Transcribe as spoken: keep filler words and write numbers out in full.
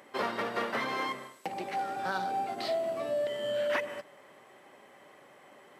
Heart.